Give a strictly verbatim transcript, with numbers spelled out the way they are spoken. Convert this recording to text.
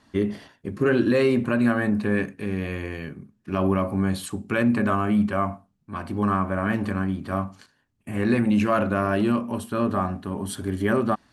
E- Eppure lei praticamente eh, lavora come supplente da una vita, ma tipo una, veramente una vita. E lei mi dice: Guarda, io ho studiato tanto, ho sacrificato tanto.